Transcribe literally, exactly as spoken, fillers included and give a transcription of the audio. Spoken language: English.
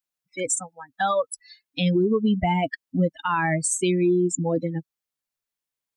fit someone else. And we will be back with our series, More Than a